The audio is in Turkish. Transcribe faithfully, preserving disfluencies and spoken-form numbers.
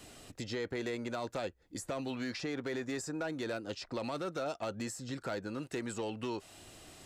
C H P'li Engin Altay, İstanbul Büyükşehir Belediyesi'nden gelen açıklamada da adli sicil kaydının temiz olduğu,